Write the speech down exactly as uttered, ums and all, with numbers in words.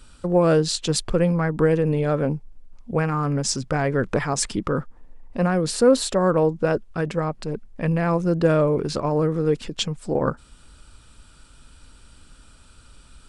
I was just putting my bread in the oven, went on Missus Baggert, the housekeeper, and I was so startled that I dropped it, and now the dough is all over the kitchen floor.